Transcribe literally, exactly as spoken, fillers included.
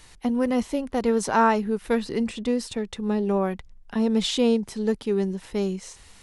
And when I think that it was I who first introduced her to my lord, I am ashamed to look you in the face.